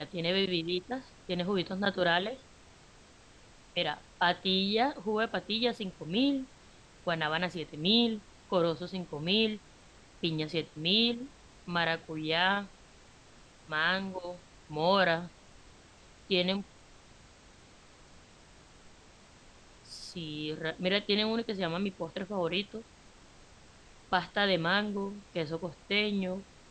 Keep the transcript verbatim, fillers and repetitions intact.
Ya tiene bebiditas, tiene juguitos naturales. Mira, patilla, jugo de patilla cinco mil, guanábana siete mil, corozo cinco mil, piña siete mil, maracuyá, mango, mora. Tienen, sí, re- mira, tienen uno que se llama mi postre favorito, pasta de mango, queso costeño,